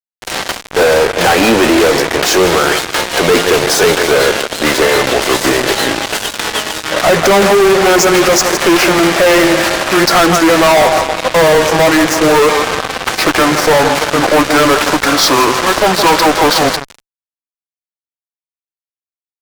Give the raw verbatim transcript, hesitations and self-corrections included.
the naivety of the consumers to make them think that these animals are being abused. I don't believe there's any justification in paying three times the amount of money for chicken from an organic producer when it comes down to a personal